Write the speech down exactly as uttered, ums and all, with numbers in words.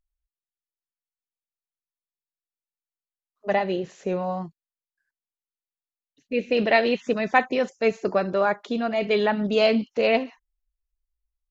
Bravissimo. Sì, sì, bravissimo. Infatti io spesso quando a chi non è dell'ambiente